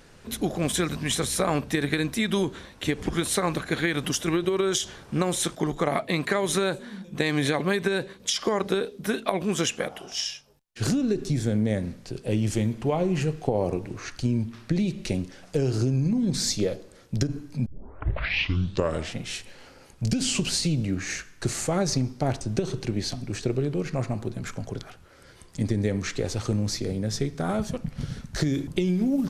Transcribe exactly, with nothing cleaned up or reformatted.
O Conselho de Administração ter garantido que a progressão da carreira dos trabalhadores não se colocará em causa, Demis Almeida discorda de alguns aspectos. Relativamente a eventuais acordos que impliquem a renúncia de porcentagens de subsídios que fazem parte da retribuição dos trabalhadores, nós não podemos concordar. Entendemos que essa renúncia é inaceitável, que em último